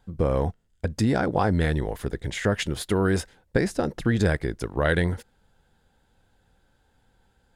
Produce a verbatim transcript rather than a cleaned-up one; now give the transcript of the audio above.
Bo, a D I Y manual for the construction of stories based on three decades of writing.